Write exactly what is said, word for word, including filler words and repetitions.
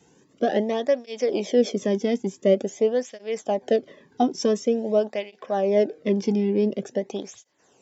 But another major issue she suggests is that the civil service started outsourcing work that required engineering expertise.